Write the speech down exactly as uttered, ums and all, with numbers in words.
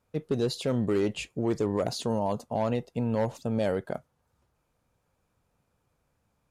A pedestrian bridge with a restaurant on it in North America.